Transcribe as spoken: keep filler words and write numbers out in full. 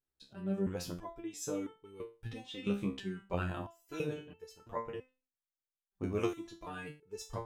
another investment property, so we were potentially looking to buy our third investment property. We were looking to buy this property